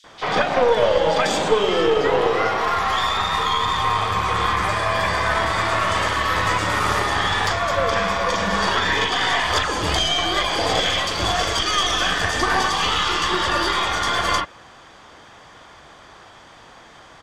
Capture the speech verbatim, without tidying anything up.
Pepperell High School.